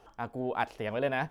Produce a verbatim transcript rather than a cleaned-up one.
อ่ะกูอัดเสียงไว้เลยนะ